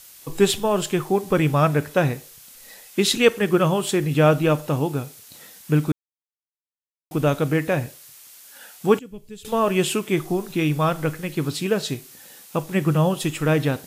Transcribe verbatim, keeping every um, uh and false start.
بپتسمہ اور اس کے خون پر ایمان رکھتا ہے، اس لیے اپنے گناہوں سے نجات یافتہ ہوگا، بالکل خدا کا بیٹا ہے۔ وہ جو بپتسمہ اور یسوع کے خون کے ایمان رکھنے کے وسیلہ سے اپنے گناہوں سے چھڑائے جاتے ہیں۔